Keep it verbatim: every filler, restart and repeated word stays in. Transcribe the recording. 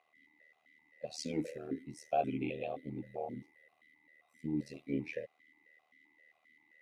A surfer is paddling out on a board through the ocean.